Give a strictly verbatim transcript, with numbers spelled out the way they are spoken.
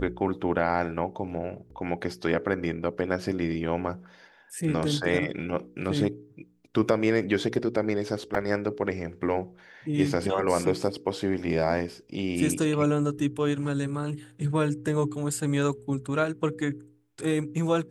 choque cultural, ¿no? Como, como que estoy aprendiendo apenas el idioma. Sí, No te sé, entiendo. no, no sé. Sí. Tú también, yo sé que tú también estás planeando, por ejemplo, y Y estás yo evaluando sí, estas posibilidades sí y, estoy y evaluando tipo irme a Alemania. Igual tengo como ese miedo cultural porque eh, igual